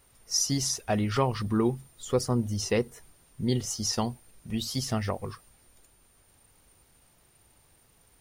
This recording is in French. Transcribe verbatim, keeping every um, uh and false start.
six allée Georges Blot, soixante-dix-sept mille six cents Bussy-Saint-Georges